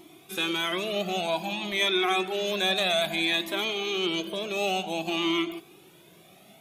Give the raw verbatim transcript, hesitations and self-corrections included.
سمعوه وهم يلعبون لاهية قلوبهم